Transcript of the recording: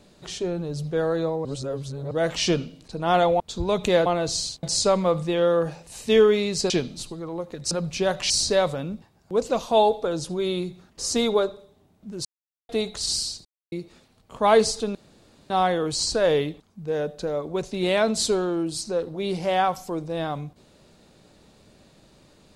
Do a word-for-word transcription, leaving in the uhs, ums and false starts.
His burial, resurrection. Tonight I want to look at on us some of their theories. We're going to look at objection seven with the hope as we see what the skeptics, Christ and deniers say, that uh, with the answers that we have for them,